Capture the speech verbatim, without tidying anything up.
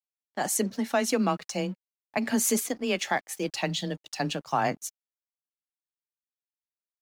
that simplifies your marketing and consistently attracts the attention of potential clients.